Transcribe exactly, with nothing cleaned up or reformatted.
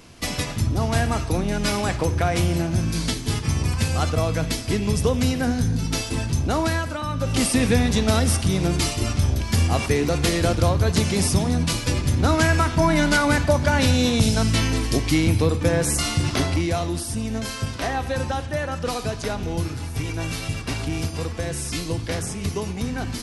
Não é maconha, não é cocaína, a droga que nos domina. Não é a droga que se vende na esquina, a verdadeira droga de quem sonha. Não é maconha, não é cocaína, o que entorpece, o que alucina, é a verdadeira droga de amor fina. O que entorpece, enlouquece e domina.